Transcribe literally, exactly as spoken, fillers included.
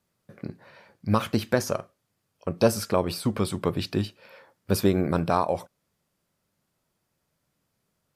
macht dich besser. Und das ist, glaube ich, super, super wichtig, weswegen man da auch